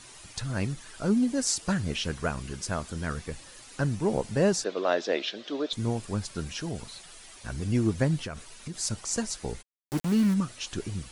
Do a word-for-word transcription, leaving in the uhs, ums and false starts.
At the time, only the Spanish had rounded South America and brought their civilization to its northwestern shores, and the new adventure, if successful, would mean much to England.